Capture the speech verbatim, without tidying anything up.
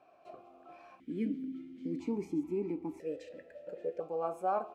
И получилось изделие подсвечник. Какой-то был азарт.